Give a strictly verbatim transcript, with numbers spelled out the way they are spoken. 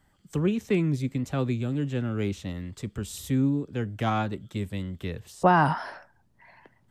Three things you can tell the younger generation to pursue their God-given gifts. Wow.